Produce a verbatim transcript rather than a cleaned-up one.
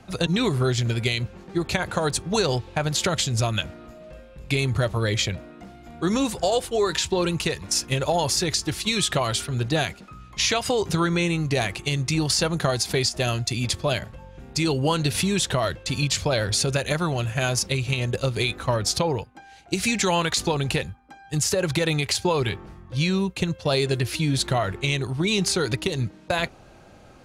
a newer version of the game, your cat cards will have instructions on them. Game preparation. Remove all four exploding kittens and all six diffuse cards from the deck. Shuffle the remaining deck and deal seven cards face down to each player. Deal one diffuse card to each player so that everyone has a hand of eight cards total. If you draw an exploding kitten, instead of getting exploded, you can play the diffuse card and reinsert the kitten back